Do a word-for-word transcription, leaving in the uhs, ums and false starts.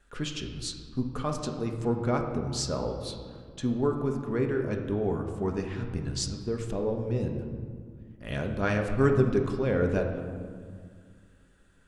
Christians who constantly forgot themselves to work with greater ardor for the happiness of their fellow men. And I have heard them declare that